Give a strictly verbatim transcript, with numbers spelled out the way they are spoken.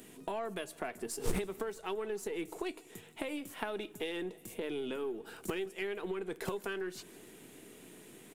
our best practices. Hey, but first I wanted to say a quick hey, howdy, and hello. My name is Aaron. I'm one of the co-founders